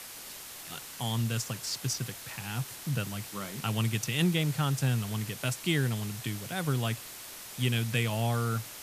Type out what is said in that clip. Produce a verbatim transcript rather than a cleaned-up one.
on this like specific path that like right. I want to get to in-game content, I want to get best gear, and I want to do whatever. Like, you know, they are